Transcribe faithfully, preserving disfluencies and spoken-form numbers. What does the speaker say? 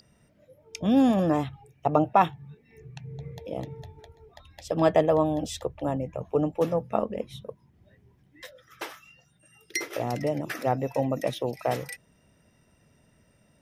Hmm, tabang pa. Yan. Sa mga dalawang scoop nga nito. Punong-puno pa, oh, guys. So, grabe, no? Grabe kung mag-asukal.